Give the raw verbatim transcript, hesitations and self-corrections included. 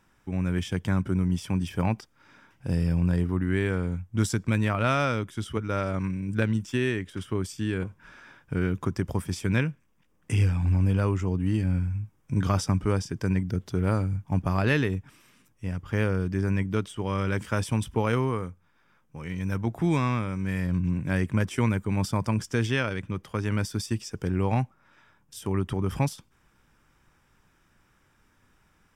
où on avait chacun un peu nos missions différentes. Et on a évolué euh, de cette manière-là, euh, que ce soit de, la, de l'amitié et que ce soit aussi euh, euh, côté professionnel. Et euh, on en est là aujourd'hui euh, grâce un peu à cette anecdote-là euh, en parallèle. Et, et après, euh, des anecdotes sur euh, la création de Sporéo. Euh, bon, il y en a beaucoup, hein, mais euh, avec Mathieu, on a commencé en tant que stagiaire avec notre troisième associé qui s'appelle Laurent sur le Tour de France.